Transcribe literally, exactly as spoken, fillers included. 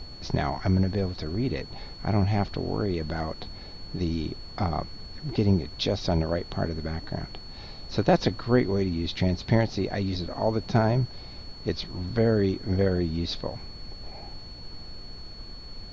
now, I'm going to be able to read it. I don't have to worry about the uh, getting it just on the right part of the background. So that's a great way to use transparency. I use it all the time. It's very, very useful.